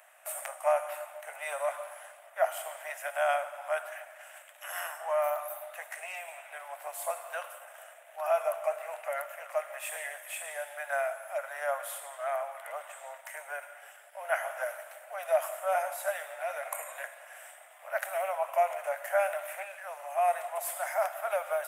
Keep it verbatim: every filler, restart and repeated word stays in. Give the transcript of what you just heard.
صفقات كبيرة يحصل في ثناء ومدح وتكريم للمتصدق، وهذا قد يوقع في قلب شيء شيئا من الرياء والسمعة والعجب والكبر ونحو ذلك، وإذا أخفاها سلم من هذا كله. ولكن العلماء قالوا إذا كان في الإظهار مصلحة فلا بأس.